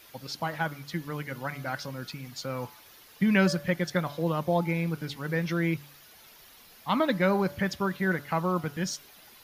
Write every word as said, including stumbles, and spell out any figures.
despite having two really good running backs on their team. So who knows if Pickett's going to hold up all game with this rib injury. I'm going to go with Pittsburgh here to cover, but this